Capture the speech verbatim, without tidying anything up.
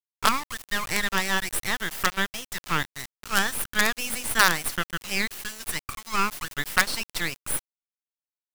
all with no antibiotics ever from our meat department. Plus, grab easy sides for prepared foods and cool off with refreshing drinks.